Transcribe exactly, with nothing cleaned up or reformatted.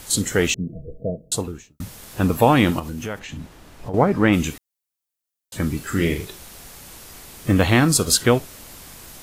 concentration of the fat solution, and the volume of injection, a wide range of can be created. In the hands of a skilled